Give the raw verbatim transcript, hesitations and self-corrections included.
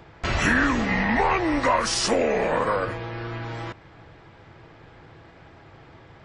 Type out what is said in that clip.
Humongosaur!